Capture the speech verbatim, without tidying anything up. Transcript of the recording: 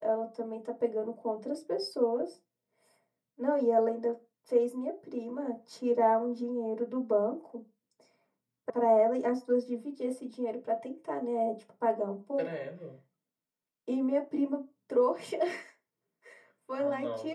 ela também tá pegando com outras pessoas. Não, e ela ainda fez minha prima tirar um dinheiro do banco pra ela e as duas dividir esse dinheiro pra tentar, né? Tipo, pagar um pouco. Credo. E minha prima trouxa foi Ah, lá e não. tirou